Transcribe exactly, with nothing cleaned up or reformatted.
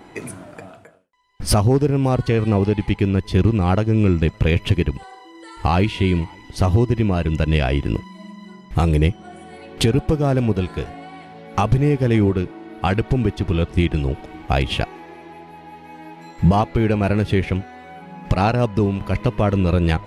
സഹോദരന്മാർ ചേർന്ന് അവതരിപ്പിക്കുന്ന ചെറുനാടകങ്ങളുടെ പ്രേക്ഷകരും ആയിഷയും സഹോദരിമാരും തന്നെയായിരുന്നു. അങ്ങനെ ചെറുപ്പകാലം മുതൽക്ക് അഭിനയകലയോട് അടുപ്പം വെച്ച് പുലർത്തിയിരുന്നു ആയിഷ. ബാപ്പയുടെ മരണശേഷം പ്രാരാബ്ദവും കഷ്ടപ്പാടും നിറഞ്ഞ